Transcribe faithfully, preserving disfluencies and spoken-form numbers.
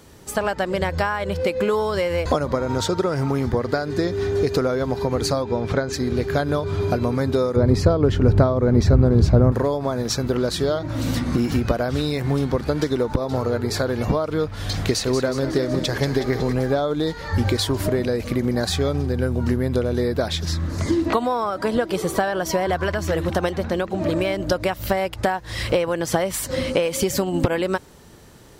Hacerla también acá en este club. De, de... Bueno, para nosotros es muy importante, esto lo habíamos conversado con Francis Lescano al momento de organizarlo, yo lo estaba organizando en el Salón Roma, en el centro de la ciudad, y, y para mí es muy importante que lo podamos organizar en los barrios, que seguramente hay mucha gente que es vulnerable y que sufre la discriminación del no incumplimiento de la ley de talles. ¿Cómo, ¿Qué es lo que se sabe en la ciudad de La Plata sobre justamente este no cumplimiento? ¿Qué afecta? Eh, bueno, ¿sabes eh, si es un problema